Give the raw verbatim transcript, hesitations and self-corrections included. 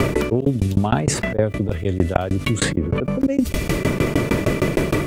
o mais perto da realidade possível. Eu também